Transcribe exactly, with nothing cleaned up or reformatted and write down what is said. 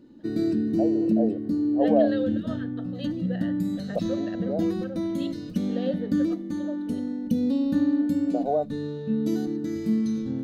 ايوه ايوه هو لكن لو اللي هو التقليدي بقى انت هتروح تقابله كل مره دي لازم تبقى بطوله طويله. ما هو